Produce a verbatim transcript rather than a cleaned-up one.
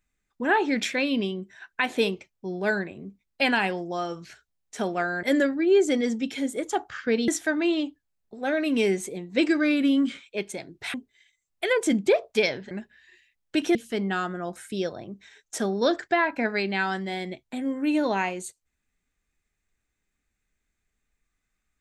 When I hear training, I think learning, and I love to learn. And the reason is because it's a pretty, for me, learning is invigorating, it's empowering, and it's addictive. Because it's a phenomenal feeling to look back every now and then and realize